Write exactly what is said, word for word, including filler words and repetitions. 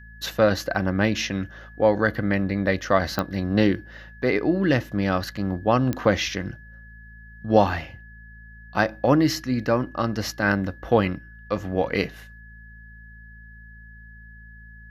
first animation while recommending they try something new, but it all left me asking one question: why? I honestly don't understand the point of What If.